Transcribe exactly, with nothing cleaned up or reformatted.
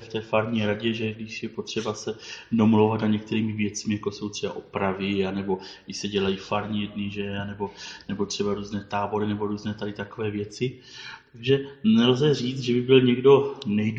v té farní radě, že když je potřeba se domlouvat na některými věcmi, jako jsou třeba opravy, anebo když se dělají farní dny, že, nebo, nebo třeba různé tábory, nebo různé tady takové věci. Takže nelze říct, že by byl někdo nejdůležitější